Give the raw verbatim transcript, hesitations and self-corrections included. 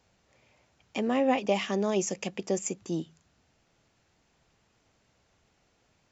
am I right that Hanoi is a capital city